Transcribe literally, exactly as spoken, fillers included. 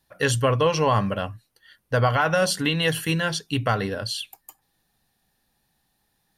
És verdós o ambre, de vegades línies fines i pàl·lides.